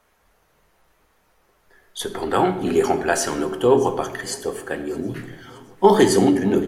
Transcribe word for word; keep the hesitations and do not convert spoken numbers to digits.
Cependant, il est remplacé en octobre par Christophe Cagnoni en raison d'une